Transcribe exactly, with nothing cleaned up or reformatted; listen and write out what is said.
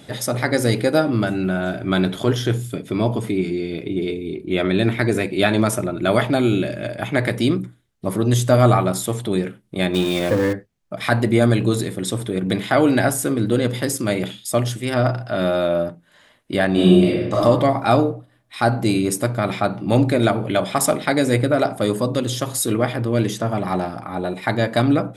يحصل حاجة زي كده، ما ن- ما ندخلش في في موقف ي- ي- يعمل لنا حاجة زي كده. يعني مثلا لو احنا ال... احنا كتيم المفروض نشتغل على السوفت وير يعني. تمام. حد بيعمل جزء في السوفت وير، بنحاول نقسم الدنيا بحيث ما يحصلش فيها آه يعني تقاطع، او حد يستك على حد. ممكن لو لو حصل حاجة زي كده، لا، فيفضل الشخص الواحد هو اللي يشتغل على على الحاجة كاملة.